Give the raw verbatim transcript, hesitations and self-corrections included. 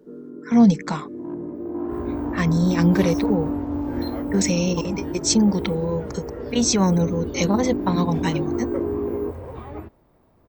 그러니까. 아니, 안 그래도 요새 내 친구도 그 국비 지원으로 대과제빵 학원 다니거든?